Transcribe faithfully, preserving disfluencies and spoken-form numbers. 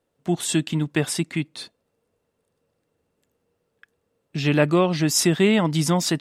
pour ceux qui nous persécutent. J'ai la gorge serrée en disant cette